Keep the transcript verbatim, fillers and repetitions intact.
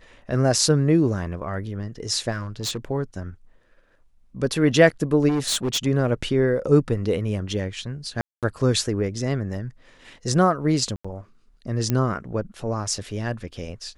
unless some new line of argument is found to support them. But to reject the beliefs which do not appear open to any objections, however closely we examine them, is not reasonable, and is not what philosophy advocates.